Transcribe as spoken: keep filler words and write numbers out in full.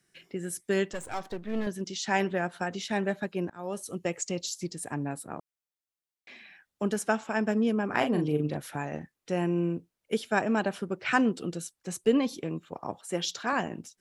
Dieses Bild, dass auf der Bühne sind die Scheinwerfer, die Scheinwerfer gehen aus und Backstage sieht es anders aus. Und das war vor allem bei mir in meinem eigenen Leben der Fall, denn ich war immer dafür bekannt und das das bin ich irgendwo auch, sehr strahlend.